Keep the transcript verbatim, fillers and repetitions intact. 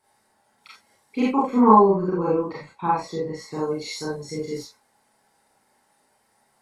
People from all over the world have passed through this village since ages.